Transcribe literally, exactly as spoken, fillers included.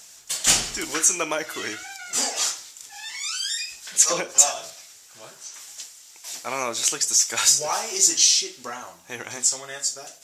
Dude, what's in the microwave? It's oh, God. What? I don't know, it just looks disgusting. Why is it shit brown? Hey, right? Can someone answer that?